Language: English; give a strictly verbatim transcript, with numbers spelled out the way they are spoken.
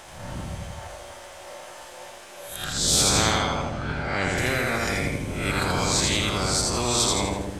So I fear nothing because he was those who